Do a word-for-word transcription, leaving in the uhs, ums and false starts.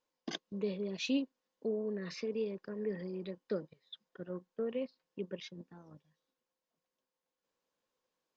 Desde allí hubo una serie de cambios de directores, productores y presentadoras.